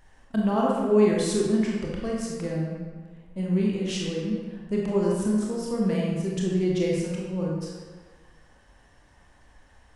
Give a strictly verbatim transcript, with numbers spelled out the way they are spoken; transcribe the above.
A knot of warriors soon entered the place again. In reissuing, they bore the senseless remains into the adjacent woods.